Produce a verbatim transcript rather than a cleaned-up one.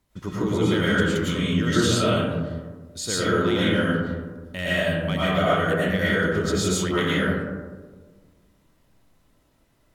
to propose a marriage between your son, Sarah Lehner, and my daughter and heir, Princess Rainier.